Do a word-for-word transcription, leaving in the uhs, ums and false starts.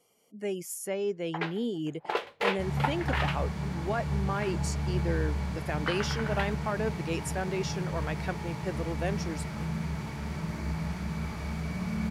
they say they need, and then think about what might either the foundation that I'm part of, the Gates Foundation, or my company, Pivotal Ventures,